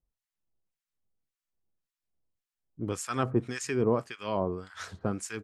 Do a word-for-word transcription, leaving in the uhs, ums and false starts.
بس انا بتتنسي دلوقتي ضاع. فنسيب.